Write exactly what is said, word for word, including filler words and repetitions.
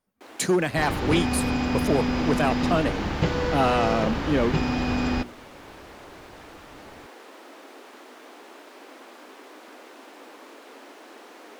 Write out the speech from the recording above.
two and a half weeks before without punting. Uh, you know.